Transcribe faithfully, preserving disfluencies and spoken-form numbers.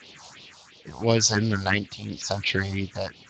it was in the nineteenth century that